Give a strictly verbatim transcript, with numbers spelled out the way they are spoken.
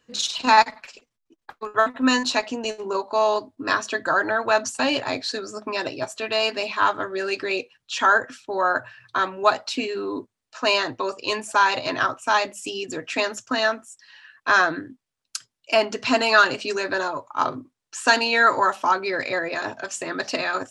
check, I would recommend checking the local Master Gardener website. I actually was looking at it yesterday. They have a really great chart for um, what to plant both inside and outside seeds or transplants. Um, and depending on if you live in a, a sunnier or a foggier area of San Mateo,